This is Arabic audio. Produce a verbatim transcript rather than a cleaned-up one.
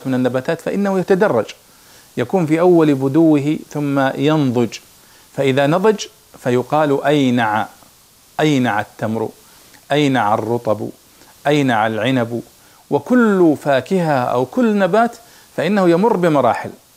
من النباتات فإنه يتدرج، يكون في أول بدوه ثم ينضج، فإذا نضج فيقال أينع، أينع التمر، أينع الرطب، أينع العنب، وكل فاكهة أو كل نبات فإنه يمر بمراحل.